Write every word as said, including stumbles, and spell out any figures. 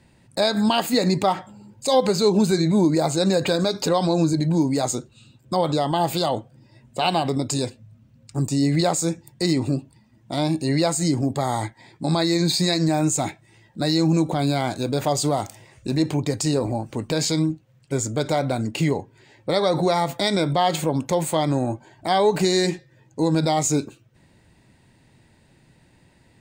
eh mafia nipa so person who say bibi obi ase na atwa me kire ma hu say bibi obi ase na wo dia mafia wo sa na de nete nti ewi ase eyehu eh ewi ase yehu pa mama ye nsua nyansa na ye hunu kwanya ye befa so a ye be protect your ho. Protection is better than cure. But I could have earned a badge from Top Fan. Ah okay, oh me that's it.